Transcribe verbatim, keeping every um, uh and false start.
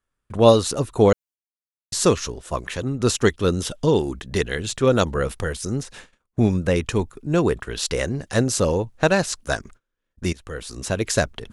It was, of course, a social function. The Stricklands owed dinners to a number of persons whom they took no interest in, and so had asked them. These persons had accepted.